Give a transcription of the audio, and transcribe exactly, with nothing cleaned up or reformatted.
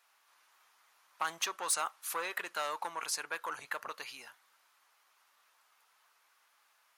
Pancho Poza fue decretado como reserva ecológica protegida.